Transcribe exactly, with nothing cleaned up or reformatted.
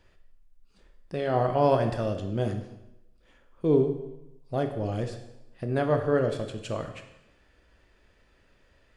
They are all intelligent men, who, likewise, had never heard of such a charge.